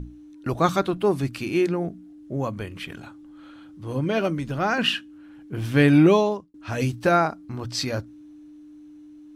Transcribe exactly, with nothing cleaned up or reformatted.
לוקחת אותו וכאילו הוא הבן שלה. ואומר המדרש, ולא הייתה מוציאה